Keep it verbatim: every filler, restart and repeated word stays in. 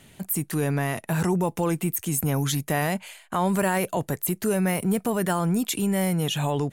citujeme, hrubo politicky zneužité a on vraj, opäť citujeme, nepovedal nič iné než holú